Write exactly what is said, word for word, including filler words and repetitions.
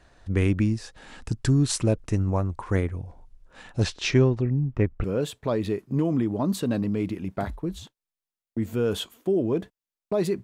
Babies, the two slept in one cradle. As children, they reverse plays it normally once and then immediately backwards. Reverse forward plays it